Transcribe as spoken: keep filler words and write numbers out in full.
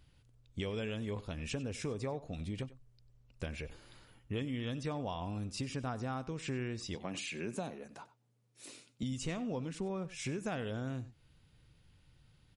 有的人有很深的社交恐惧症，但是人与人交往，其实大家都是喜欢实在人的。以前我们说实在人